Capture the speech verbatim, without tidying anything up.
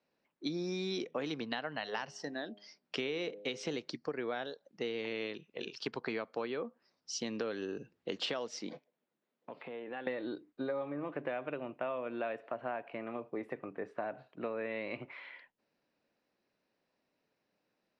Y hoy eliminaron al Arsenal, que es el equipo rival del el equipo que yo apoyo, siendo el, el Chelsea. Ok, dale, lo mismo que te había preguntado la vez pasada, que no me pudiste contestar, lo de